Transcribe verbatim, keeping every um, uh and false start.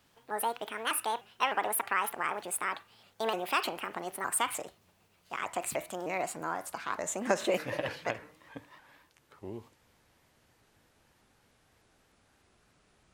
Mosaic became Netscape. Everybody was surprised. Why would you start a manufacturing company? It's not sexy. Yeah, it takes fifteen years, and now it's the hottest industry. Cool.